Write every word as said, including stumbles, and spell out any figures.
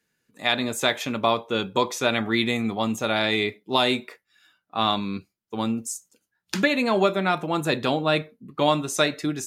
adding a section about the books that I'm reading, the ones that I like, um, the ones debating on whether or not the ones I don't like go on the site too to